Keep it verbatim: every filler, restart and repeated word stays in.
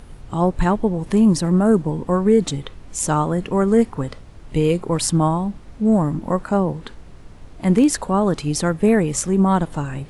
All palpable things are mobile or rigid, solid or liquid, big or small, warm or cold. And these qualities are variously modified.